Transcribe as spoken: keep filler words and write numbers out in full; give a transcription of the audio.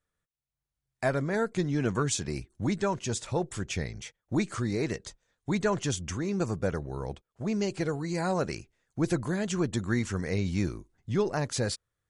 At American University, we don't just hope for change, we create it. We don't just dream of a better world, we make it a reality. With a graduate degree from A U, you'll access